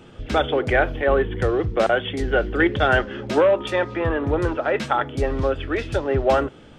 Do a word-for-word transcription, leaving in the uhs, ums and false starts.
Special guest, Haley Skarupa. She's a three-time world champion in women's ice hockey and most recently won